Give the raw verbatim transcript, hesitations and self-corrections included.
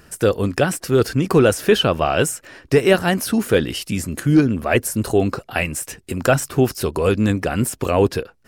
Und Gastwirt Nikolaus Fischer war es, der eher rein zufällig diesen kühlen Weizentrunk einst im Gasthof zur Goldenen Gans braute.